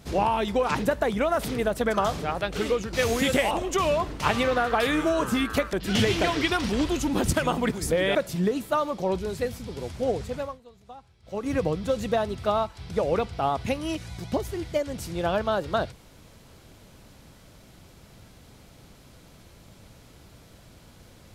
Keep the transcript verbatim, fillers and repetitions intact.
와 이거 앉았다 일어났습니다. 체베망. 자 하단 긁어줄 때 오히려 공중 안 일어나는 거 알고 딜캡 딜레이 경기는 모두 중반잘 마무리고 있습니다. 네. 그러니까 딜레이 싸움을 걸어주는 센스도 그렇고 체베망 선수가 거리를 먼저 지배하니까 이게 어렵다. 팽이 붙었을 때는 진이랑 할만하지만